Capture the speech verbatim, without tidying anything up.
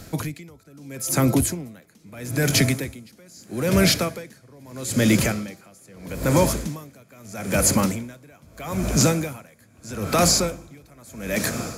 Փոքրիկին օգնելու մեծ ցանկություն ունեք, բայց դեռ չգիտեք ինչպես, ուրեմն շտապեք Ռոմանոս Մելիքյան մեկ հասցեում գտնվող մանկական զարգացման հիմնադրամ կամ զանգահարեք զրո տասը յոթանասուններեք